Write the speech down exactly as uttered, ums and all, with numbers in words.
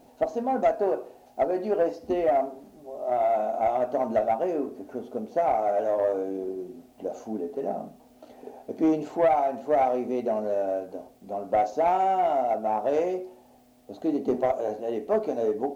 Forcément, le bateau avait dû rester à, à, à attendre la marée ou quelque chose comme ça, alors euh, la foule était là. Et puis une fois, une fois arrivé dans le, dans, dans le bassin, à marée, parce qu'à l'époque, il y en avait beaucoup.